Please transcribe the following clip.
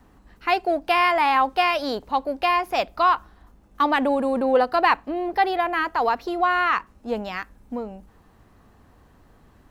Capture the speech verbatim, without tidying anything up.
ให้กูแก้แล้วแก้อีกพอกูแก้เสร็จก็เอามาดูดูดูแล้วก็แบบอืมก็ดีแล้วนะแต่ว่าพี่ว่าอย่างเงี้ยมึง